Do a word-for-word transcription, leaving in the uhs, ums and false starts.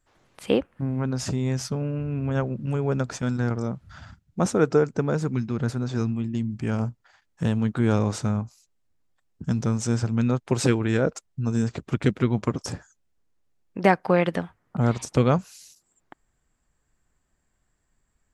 ¿sí? Mm, Bueno, sí, es un, una muy buena opción, la verdad. Más sobre todo el tema de su cultura. Es una ciudad muy limpia, eh, muy cuidadosa. Entonces, al menos por seguridad, no tienes que, por qué preocuparte. De acuerdo. A ver, ¿te toca?